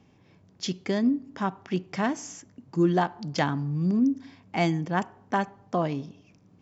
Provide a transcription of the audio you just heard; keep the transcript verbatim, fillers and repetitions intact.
Chicken Paprikas Gulab Jamun and Ratatouille